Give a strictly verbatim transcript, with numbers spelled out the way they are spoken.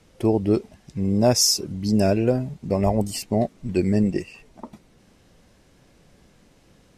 Tour de Nasbinal dans l'arrondissement de Mende.